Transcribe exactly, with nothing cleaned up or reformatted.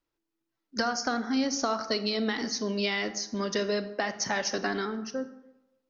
داستانهای ساختگی معصومیت موجب بدتر شدن آن شد.